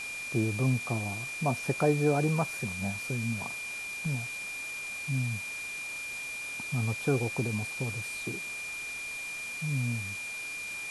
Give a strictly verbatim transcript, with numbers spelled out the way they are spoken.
っていう文化は、まあ世界中ありますよね、そういうのは。ね、うん。あの中国でもそうですし。うん